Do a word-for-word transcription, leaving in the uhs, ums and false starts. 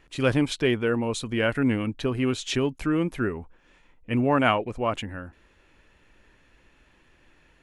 She let him stay there most of the afternoon till he was chilled through and through and worn out with watching her.